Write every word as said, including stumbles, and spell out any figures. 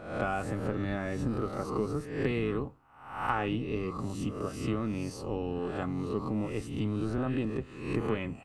las enfermedades, entre otras cosas, pero hay eh, como situaciones o llamémoslo como estímulos del ambiente que pueden